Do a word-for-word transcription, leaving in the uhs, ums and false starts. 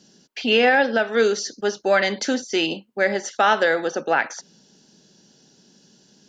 Pierre Larousse was born in Toucy, where his father was a blacksmith.